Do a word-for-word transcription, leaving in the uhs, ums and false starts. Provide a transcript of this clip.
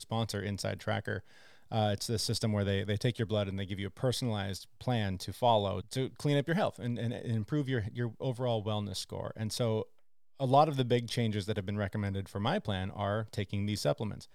sponsor, Inside Tracker. Uh, it's the system where they, they take your blood and they give you a personalized plan to follow to clean up your health and, and, and improve your, your overall wellness score. And so a lot of the big changes that have been recommended for my plan are taking these supplements.